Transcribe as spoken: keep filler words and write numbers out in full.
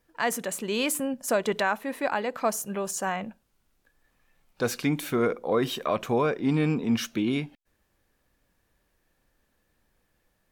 Also das Lesen sollte dafür für alle kostenlos sein. Das klingt für euch AutorInnen in Spee